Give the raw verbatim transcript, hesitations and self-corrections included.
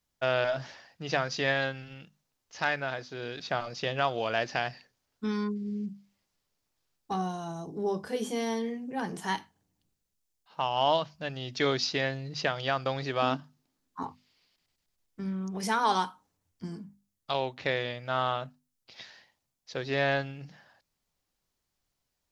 呃，你想先猜呢，还是想先让我来猜？嗯，呃，我可以先让你猜。好，那你就先想一样东西嗯，吧。好，嗯，我想好了。嗯，OK，那首先